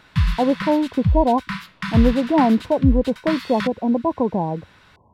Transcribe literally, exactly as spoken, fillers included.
I was told to shut up, and was again threatened with a straitjacket and a buckle gag.